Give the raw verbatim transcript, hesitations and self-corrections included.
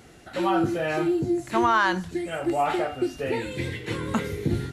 Come on, Sam. Come on. You're gonna walk up the stage.